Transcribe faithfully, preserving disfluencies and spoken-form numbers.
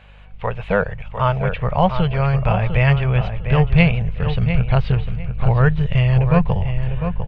for the third, on which we're also joined by banjoist Bill Payne for some percussive chords and a vocal.